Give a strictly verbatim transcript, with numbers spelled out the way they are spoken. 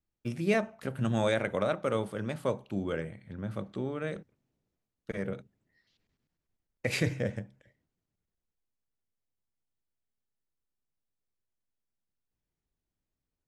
El día creo que no me voy a recordar, pero el mes fue octubre. El mes fue octubre, pero...